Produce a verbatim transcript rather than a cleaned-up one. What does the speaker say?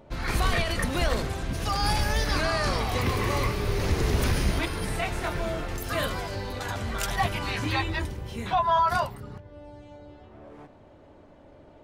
Fire at will. Fire at will. With sexable will. Second objective. Come on over.